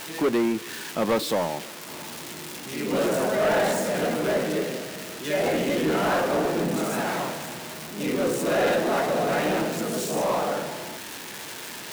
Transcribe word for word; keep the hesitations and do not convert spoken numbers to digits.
iniquity of us all. He was oppressed and afflicted, yet he did not open his mouth. He was led like a lamb to the slaughter,